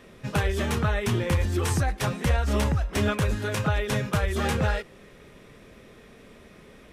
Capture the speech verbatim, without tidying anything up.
Baile, en baile, Dios ha cambiado mi lamento en baile, en baile, en baile.